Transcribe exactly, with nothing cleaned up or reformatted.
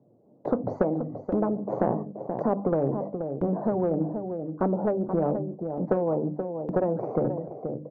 Twpsyn, nantlle, tabloid, nhywyn, amhleidiol, ddoe, ddrewllyd.